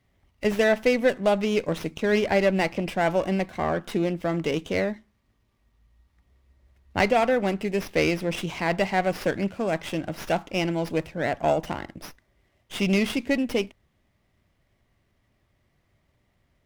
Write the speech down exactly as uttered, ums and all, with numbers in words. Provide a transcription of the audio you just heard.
Is there a favorite lovey or security item that can travel in the car to and from daycare? My daughter went through this phase where she had to have a certain collection of stuffed animals with her at all times. She knew she couldn't take